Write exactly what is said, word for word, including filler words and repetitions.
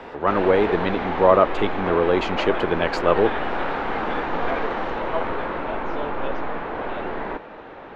Run away the minute you brought up taking the relationship to the next level.